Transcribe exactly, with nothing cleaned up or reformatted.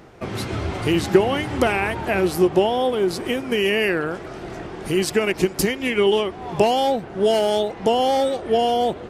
He's going back as the ball is in the air. He's going to continue to look. Ball, wall, ball, wall.